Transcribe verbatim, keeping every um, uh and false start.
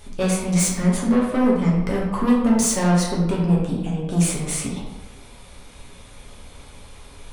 It is indispensable for them to acquit themselves with dignity and decency.